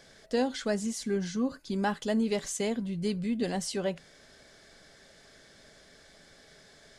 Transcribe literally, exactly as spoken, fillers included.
Les acteurs choisissent le jour qui marque l'anniversaire du début de l'insurrection.